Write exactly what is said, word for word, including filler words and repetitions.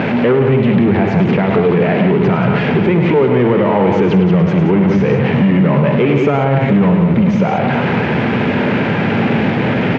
Everything you do has to be calculated at your time. The thing Floyd Mayweather always says when he's on T V, what do you say? You're either on the A side or you're on the B side.